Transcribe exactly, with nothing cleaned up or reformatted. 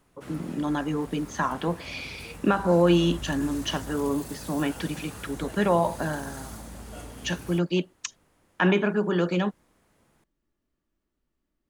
mhmm, non avevo pensato, ma poi cioè non c'avevo in questo momento riflettuto, però, ehm, cioè quello che a me proprio quello che non